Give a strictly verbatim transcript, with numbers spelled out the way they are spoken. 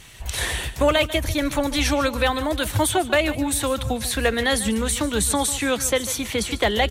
Pour la quatrième fois en dix jours, le gouvernement de François Bayrou se retrouve sous la menace d'une motion de censure. Celle-ci fait suite à l'acte